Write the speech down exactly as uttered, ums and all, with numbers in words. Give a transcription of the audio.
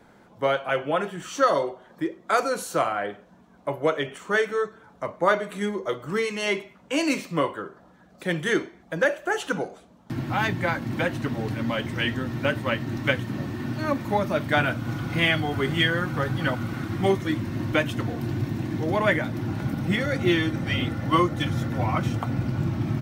but I wanted to show the other side of what a Traeger, a barbecue, a green egg, any smoker can do, and that's vegetables. I've got vegetables in my Traeger. That's right, vegetables. Now, of course, I've got a ham over here, but you know, mostly vegetables. Well, what do I got? Here is the roasted squash.